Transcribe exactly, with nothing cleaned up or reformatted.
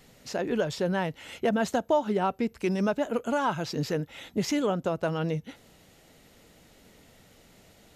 ylös ja näin. Ja mä sitä pohjaa pitkin, niin mä raahasin sen. Niin silloin tuota, no niin,